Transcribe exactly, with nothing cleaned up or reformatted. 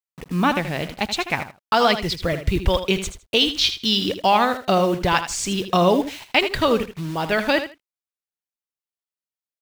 motherhood at checkout. I like this bread, people. It's H E R O dot C O and code motherhood